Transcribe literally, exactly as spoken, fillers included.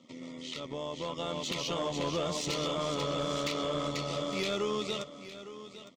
شباب غم چشامو بستم یه روز